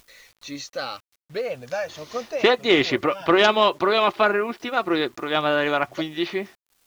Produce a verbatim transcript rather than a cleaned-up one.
Ci sta. Bene, dai, sono contento. Sì, a dieci, Pro proviamo, proviamo a fare l'ultima, proviamo ad arrivare a quindici.